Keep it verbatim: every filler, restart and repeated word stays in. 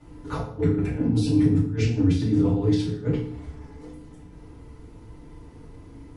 call repentance and conversion and receive the Holy Spirit.